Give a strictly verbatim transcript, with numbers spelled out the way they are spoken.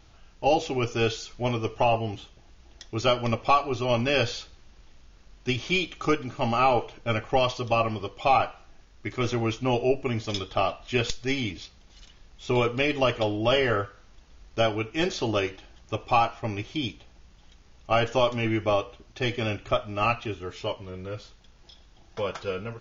Also with this, one of the problems was that when the pot was on this, the heat couldn't come out and across the bottom of the pot because there was no openings on the top, just these. So it made like a layer that would insulate the pot from the heat. I thought maybe about taking and cutting notches or something in this, but uh, never